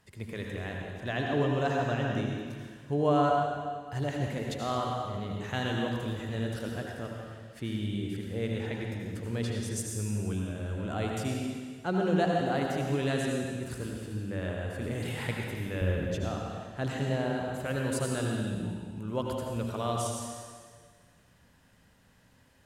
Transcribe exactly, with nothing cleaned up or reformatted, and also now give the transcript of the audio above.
تكنيكاليتي عالية. فلعل أول ملاحظة عندي هو هل احنا كاتش ار يعني حان الوقت اللي احنا ندخل اكثر في في الاريا حقت الانفورميشن سيستم والاي تي، ام انه لا الاي تي هو اللي لازم يدخل في في الاريا حقت الاتش ار؟ هل احنا فعلا وصلنا الوقت انه خلاص